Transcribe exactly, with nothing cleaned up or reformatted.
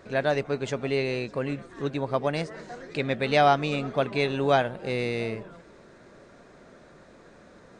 Clara, después que yo peleé con el último japonés, que me peleaba a mí en cualquier lugar. Eh,